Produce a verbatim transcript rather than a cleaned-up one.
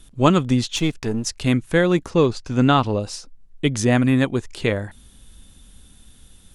One of these chieftains came fairly close to the Nautilus, examining it with care.